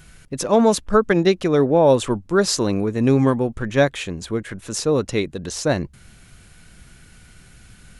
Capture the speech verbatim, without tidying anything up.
Its almost perpendicular walls were bristling with innumerable projections which would facilitate the descent.